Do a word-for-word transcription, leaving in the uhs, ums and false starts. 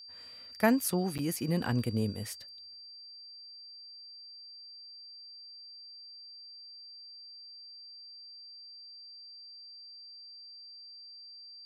Ganz so, wie es ihnen angenehm ist.